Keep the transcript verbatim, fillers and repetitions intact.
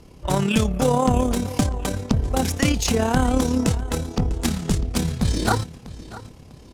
Он любовь повстречал, но